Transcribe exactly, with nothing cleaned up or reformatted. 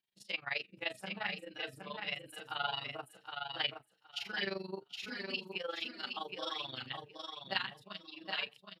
interesting, right? Because sometimes in those moments of uh, like true, truly feeling alone, alone, that's when you like when